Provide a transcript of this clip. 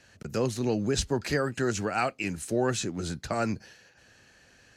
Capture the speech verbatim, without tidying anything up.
But those little whisper characters were out in force. It was a ton.